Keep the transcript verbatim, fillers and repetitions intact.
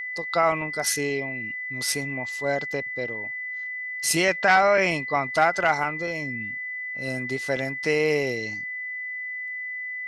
tocado nunca así un, un sismo fuerte, pero sí he estado en, cuando estaba trabajando en, en diferentes